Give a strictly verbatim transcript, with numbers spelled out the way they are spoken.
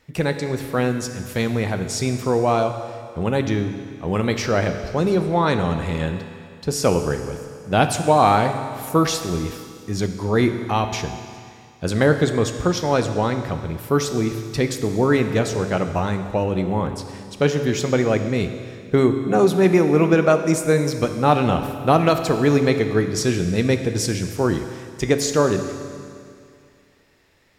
connecting with friends and family I haven't seen for a while, and when I do, I want to make sure I have plenty of wine on hand to celebrate with. That's why First Leaf is a great option. As America's most personalized wine company, First Leaf takes the worry and guesswork out of buying quality wines, especially if you're somebody like me, who knows maybe a little bit about these things, but not enough. Not enough to really make a great decision. They make the decision for you. To get started,